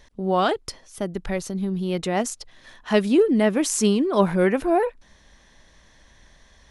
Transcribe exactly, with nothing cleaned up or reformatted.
"What?" said the person whom he addressed. "Have you never seen or heard of her?"